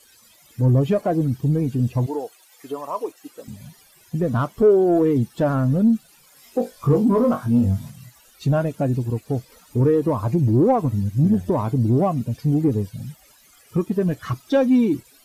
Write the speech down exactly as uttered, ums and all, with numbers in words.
뭐 러시아까지는 분명히 지금 적으로 규정을 하고 있기 때문에. 근데 나토의 입장은 꼭 그런 거는 아니에요. 지난해까지도 그렇고 올해도 아주 모호하거든요. 미국도 아주 모호합니다. 중국에 대해서는. 그렇기 때문에 갑자기